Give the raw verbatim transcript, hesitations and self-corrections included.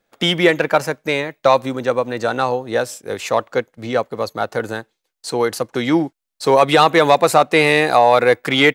T भी enter कर सकते हैं टॉप व्यू में जब आपने जाना हो। यस, शॉर्टकट भी आपके पास मेथड्स हैं, so it's up to you. सो अब यहाँ पे हम वापस आते हैं और क्रिएट